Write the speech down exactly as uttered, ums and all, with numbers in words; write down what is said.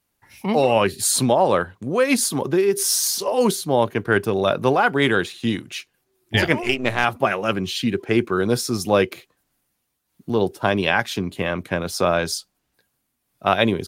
Oh, smaller, way small. It's so small compared to the lab. The Lab Radar is huge. It's yeah. like an eight and a half by eleven sheet of paper, and this is like little tiny action cam kind of size. Uh, anyways,